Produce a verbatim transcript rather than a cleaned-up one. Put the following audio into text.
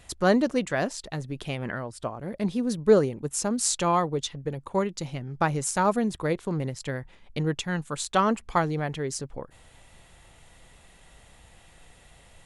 splendidly dressed as became an earl's daughter, and he was brilliant with some star which had been accorded to him by his sovereign's grateful minister in return for staunch parliamentary support.